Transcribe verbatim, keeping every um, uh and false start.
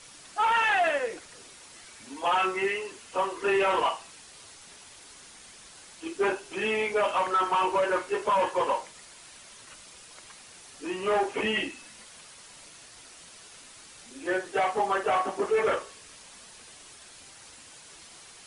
Hey! maa ngi sant yàlla ci bés bii nga xam ne maa ngi koy def ci Paoskoto di ñëw fii ngeen jàpp ma jàpp bu dëgër